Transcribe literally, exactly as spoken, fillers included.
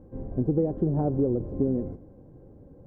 until they actually have real experience.